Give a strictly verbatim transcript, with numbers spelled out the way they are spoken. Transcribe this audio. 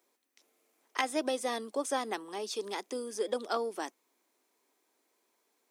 Azerbaijan, quốc gia nằm ngay trên ngã tư giữa Đông Âu và